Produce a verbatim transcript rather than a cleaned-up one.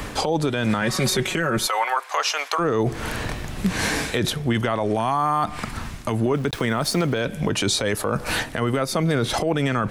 holds it in nice and secure. So when we're pushing through, it's, we've got a lot of wood between us and the bit, which is safer, and we've got something that's holding in our